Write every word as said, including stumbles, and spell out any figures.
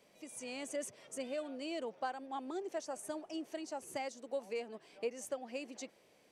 Deficiências se reuniram para uma manifestação em frente à sede do governo. Eles estão reivindicando